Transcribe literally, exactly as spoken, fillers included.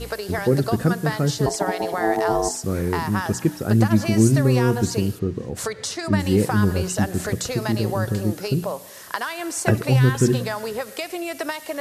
Obwohl es bekannterweise weil das gibt es einige Gründe beziehungsweise auch sehr innovative Konzepte, die da unterwegs sind. Als auch natürlich